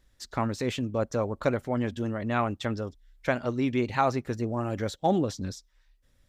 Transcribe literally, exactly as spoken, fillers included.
conversation, but uh, what California is doing right now in terms of trying to alleviate housing because they want to address homelessness.